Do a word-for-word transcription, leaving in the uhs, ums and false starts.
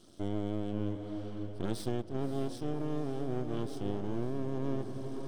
فستبصر ويبصرون